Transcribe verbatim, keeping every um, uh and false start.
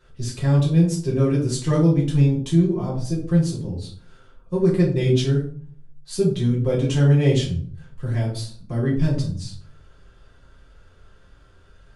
His countenance denoted the struggle between two opposite principles, a wicked nature subdued by determination, perhaps by repentance.